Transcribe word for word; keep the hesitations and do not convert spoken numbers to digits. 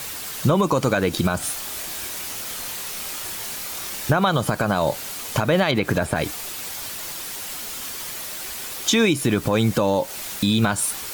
飲むことができます。生の魚を食べないでください。注意するポイントを言います。